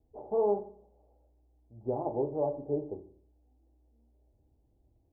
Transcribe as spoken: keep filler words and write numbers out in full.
her job? What was her occupation?